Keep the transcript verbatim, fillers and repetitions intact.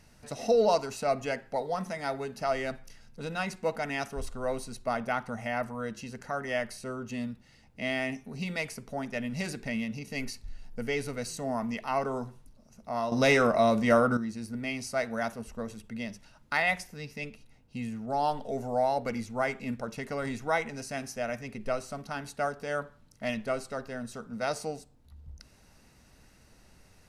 It's a whole other subject, but one thing I would tell you, there's a nice book on atherosclerosis by Doctor Haverich. He's a cardiac surgeon, and he makes the point that in his opinion, he thinks the vasa vasorum, the outer uh, layer of the arteries, is the main site where atherosclerosis begins. I actually think he's wrong overall, but he's right in particular. He's right in the sense that I think it does sometimes start there, and it does start there in certain vessels.